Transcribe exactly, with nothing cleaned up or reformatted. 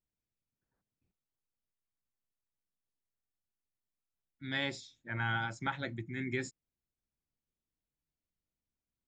ماشي، انا اسمح لك باتنين جس.